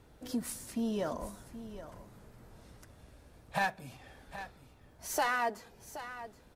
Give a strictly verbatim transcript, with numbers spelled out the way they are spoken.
Make you feel. Feel. Happy. Happy. Sad. Sad.